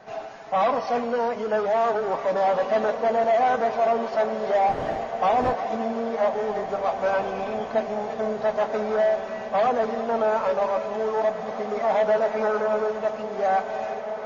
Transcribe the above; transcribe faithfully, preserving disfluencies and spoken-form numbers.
فأرسلنا إليها روحنا فتمثل لها بشرا سويا قالت إني أعوذ بالرحمن منك إن كنت تقيا قال إنما أنا رسول ربك لأهب لك غلاما زكيا